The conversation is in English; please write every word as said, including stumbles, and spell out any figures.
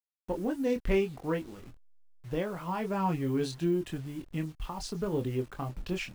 But when they pay greatly, their high value is due to the impossibility of competition.